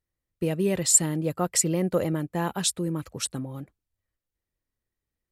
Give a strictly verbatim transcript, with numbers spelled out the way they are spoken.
Pia vieressään ja kaksi lentoemäntää astui matkustamoon.